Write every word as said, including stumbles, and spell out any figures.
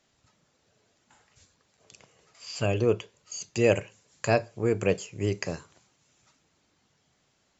салют сбер как выбрать вика